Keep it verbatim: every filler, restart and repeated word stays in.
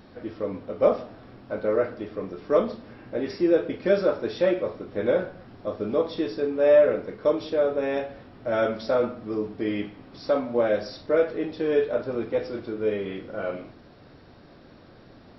from above and directly from the front. And you see that because of the shape of the pinner, of the notches in there and the concha there, um, sound will be somewhere spread into it until it gets into the um,